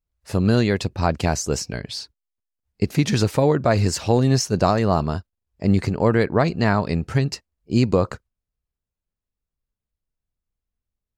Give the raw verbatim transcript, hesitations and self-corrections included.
familiar to podcast listeners. It features a foreword by His Holiness the Dalai Lama, and you can order it right now in print, ebook,